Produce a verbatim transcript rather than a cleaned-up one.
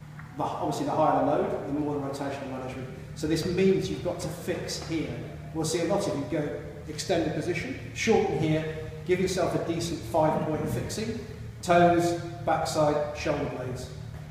The, obviously the higher the load, the more the rotational management. So this means you've got to fix here. We'll see a lot of you go extend the position, shorten here, give yourself a decent five point fixing, toes, backside, shoulder blades.